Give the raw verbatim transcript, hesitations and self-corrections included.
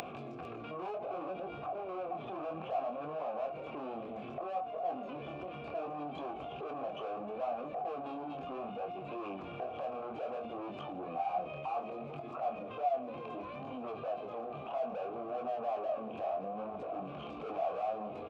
Ukukhambisana isibilo sakhe sokuthanda ukubonakala emhlabeni omkhulu elabanye